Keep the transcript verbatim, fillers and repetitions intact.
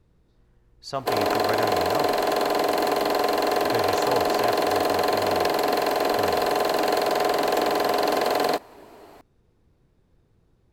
Something you put right under your nose. Because you're so obsessed with your own.